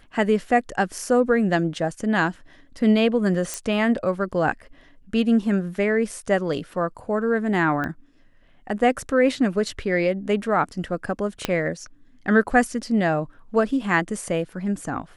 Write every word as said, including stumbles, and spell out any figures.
had the effect of sobering them just enough to enable them to stand over Gluck, beating him very steadily for a quarter of an hour, at the expiration of which period they dropped into a couple of chairs and requested to know what he had to say for himself.